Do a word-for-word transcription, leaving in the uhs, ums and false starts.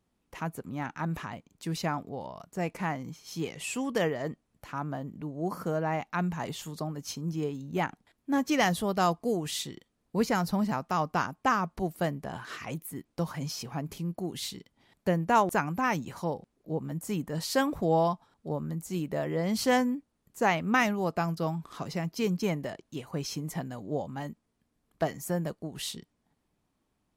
他怎么样安排，就像我在看写书的人他们如何来安排书中的情节一样。那既然说到故事，我想从小到大大部分的孩子都很喜欢听故事，等到长大以后，我们自己的生活，我们自己的人生在脉络当中，好像渐渐的也会形成了我们本身的故事。